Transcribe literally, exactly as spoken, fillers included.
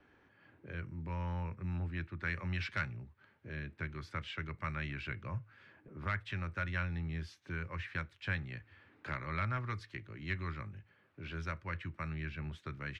bo mówię tutaj o mieszkaniu tego starszego pana Jerzego. W akcie notarialnym jest oświadczenie Karola Nawrockiego i jego żony, że zapłacił panu Jerzemu sto dwadzieścia